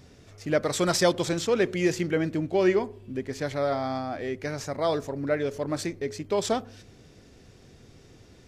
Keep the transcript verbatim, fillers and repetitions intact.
Si la persona se autocensó, le pide simplemente un código de que se haya, eh, que haya cerrado el formulario de forma exitosa.